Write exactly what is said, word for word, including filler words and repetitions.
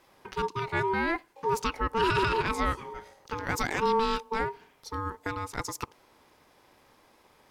Könnt ihr ran, nicht da gucken. Also, genau, also Anime, ne? So, alles. Also es gibt